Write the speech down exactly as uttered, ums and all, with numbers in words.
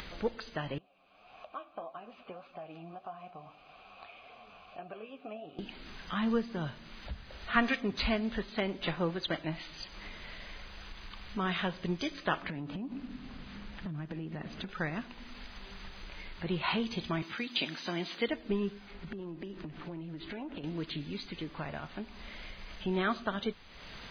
book study, I thought I was still studying the Bible. And believe me, I was a one hundred ten percent Jehovah's Witness. My husband did stop drinking, and I believe that's to prayer. But he hated my preaching, so instead of me being beaten for when he was drinking, which he used to do quite often, he now started